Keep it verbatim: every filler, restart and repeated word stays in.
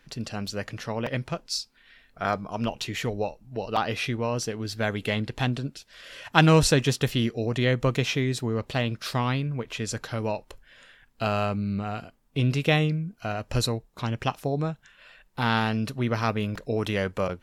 in terms of their controller inputs. Um, I'm not too sure what, what that issue was. It was very game dependent. And also just a few audio bug issues. We were playing Trine, which is a co-op um, uh, indie game, uh, puzzle kind of platformer. And we were having audio bug